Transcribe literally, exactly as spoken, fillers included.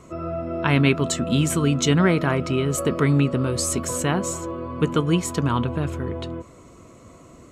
I am able to easily generate ideas that bring me the most success with the least amount of effort.